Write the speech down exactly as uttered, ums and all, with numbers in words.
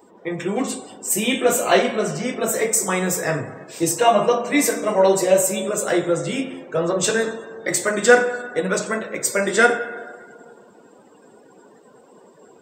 includes C plus I plus G plus X minus M. इसका मतलब three sector model से है C plus I plus G, consumption expenditure, investment expenditure,